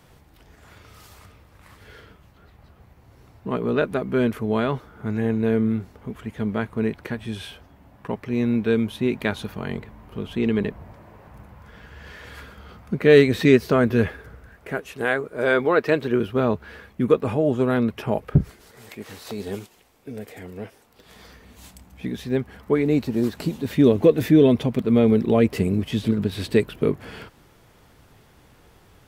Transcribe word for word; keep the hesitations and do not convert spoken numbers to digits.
Right, we'll let that burn for a while and then um, hopefully come back when it catches properly and um, see it gasifying. So I'll see you in a minute. Okay, you can see it's starting to catch now. Uh, what I tend to do as well, you've got the holes around the top, if you can see them in the camera. If you can see them, what you need to do is keep the fuel. I've got the fuel on top at the moment lighting, which is a little bit of sticks, but